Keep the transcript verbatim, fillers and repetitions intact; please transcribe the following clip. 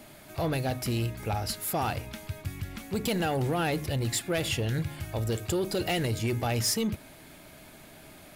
omega t plus phi. We can now write an expression of the total energy by simply